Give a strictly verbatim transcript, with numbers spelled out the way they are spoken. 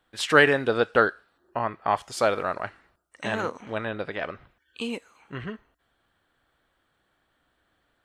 straight into the dirt on off the side of the runway. And oh. went into the cabin. Ew. Mm-hmm.